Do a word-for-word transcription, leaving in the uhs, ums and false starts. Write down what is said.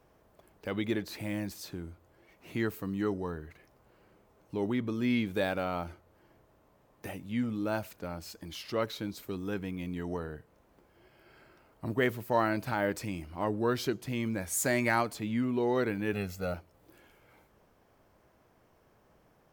that we get a chance to hear from your word. Lord, we believe that uh, that you left us instructions for living in your word. I'm grateful for our entire team, our worship team that sang out to you, Lord, and it is the